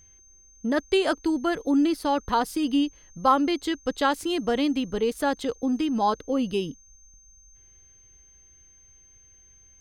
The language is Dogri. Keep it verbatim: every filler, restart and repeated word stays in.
नत्ती अक्तूबर उन्नी सौ ठासी गी बाम्बे च पचासियें ब'रें दी बरेसा च उं'दी मौत होई गेई।